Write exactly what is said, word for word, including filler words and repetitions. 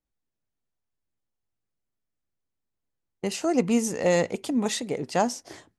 Ya şöyle biz e, Ekim başı geleceğiz.